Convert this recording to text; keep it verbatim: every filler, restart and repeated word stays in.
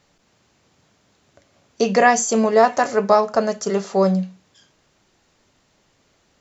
игра симулятор рыбалка на телефоне